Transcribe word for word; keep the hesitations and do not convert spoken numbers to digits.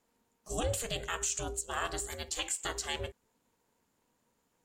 Grund für den Absturz war, dass eine Textdatei mit